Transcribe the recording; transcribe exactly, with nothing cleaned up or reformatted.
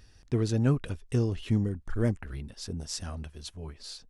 There was a note of ill-humored peremptoriness in the sound of his voice.